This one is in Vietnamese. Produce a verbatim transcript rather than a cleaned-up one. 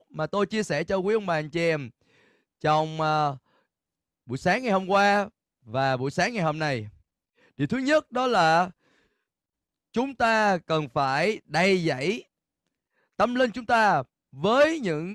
mà tôi chia sẻ cho quý ông bà anh chị em trong uh, buổi sáng ngày hôm qua và buổi sáng ngày hôm nay. Điều thứ nhất đó là chúng ta cần phải đầy dẫy tâm linh chúng ta với những